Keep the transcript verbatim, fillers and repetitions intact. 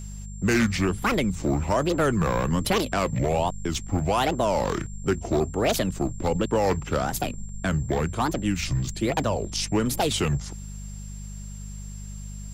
Major funding for Harvey Birdman and Attorney at Law is provided by the Corporation for Public Broadcasting and by contributions to Adult Swim Station.